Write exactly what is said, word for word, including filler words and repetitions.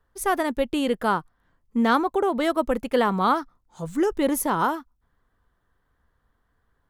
குளிர்சாதன பெட்டி இருக்கா? நாம கூட உபயோகப்படுத்திக்கலாமா? அவ்ளோ பெருசா?